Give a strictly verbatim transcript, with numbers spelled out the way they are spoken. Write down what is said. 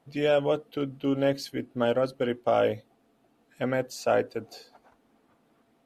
Idea what to do next with my Raspberry Pi. Emmet cited.